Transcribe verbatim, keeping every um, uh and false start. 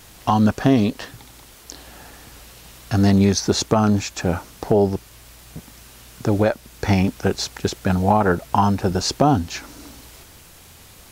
on the paint and then use the sponge to pull the, the wet paint that's just been watered onto the sponge.